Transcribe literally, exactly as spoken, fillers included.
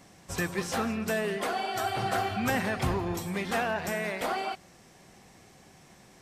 से भी सुंदर महबूब मिला है।